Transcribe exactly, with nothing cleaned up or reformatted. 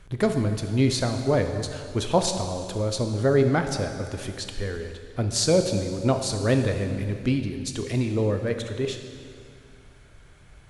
The government of New South Wales was hostile to us on the very matter of the Fixed Period, and certainly would not surrender him in obedience to any law of extradition.